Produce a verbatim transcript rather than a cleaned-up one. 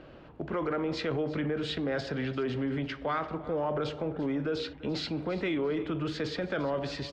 O programa encerrou o primeiro semestre de dois mil e vinte e quatro com obras concluídas em cinquenta e oito dos sessenta e nove sistemas